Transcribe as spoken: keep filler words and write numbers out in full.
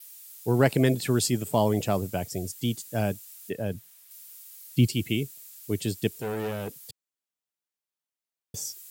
were recommended to receive the following childhood vaccines. D, uh, uh, D T P, which is diphtheria,